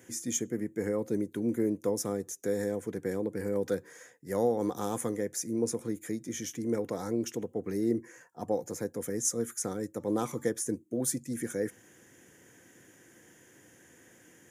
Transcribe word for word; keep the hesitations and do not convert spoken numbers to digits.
Ist eben, wie die Behörden damit umgehen. Da sagt der Herr von der Berner Behörde, ja, am Anfang gäbe es immer so ein bisschen kritische Stimmen oder Angst oder Probleme, aber das hat er auf S R F gesagt, aber nachher gäbe es dann positive Kräfte.